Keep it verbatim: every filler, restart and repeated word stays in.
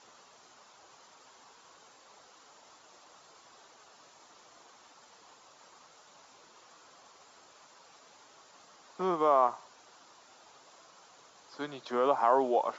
对吧？所以你觉得还是我